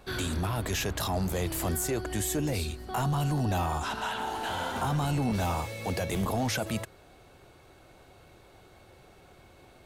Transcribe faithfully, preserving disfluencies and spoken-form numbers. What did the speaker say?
Die magische Traumwelt von Cirque du Soleil. Amaluna. Amaluna. Amaluna unter dem Grand Chapiteau.